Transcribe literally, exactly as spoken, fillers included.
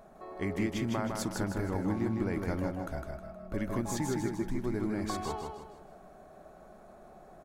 È il dieci marzo canterò William Blake a Lucca per il Consiglio Esecutivo dell'UNESCO.